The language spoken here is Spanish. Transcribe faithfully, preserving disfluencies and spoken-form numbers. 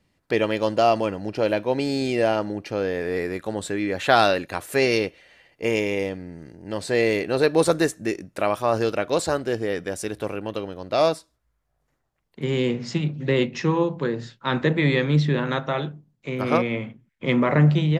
pero me contaban, bueno, mucho de la comida, mucho de, de- de cómo se vive allá, del café. Em, no sé, no sé, ¿vos antes de- trabajabas de otra cosa antes de, de hacer estos remotos que me contabas? Eh, sí, de hecho, pues antes vivía en mi ciudad natal, Ajá. eh, en Barranquilla.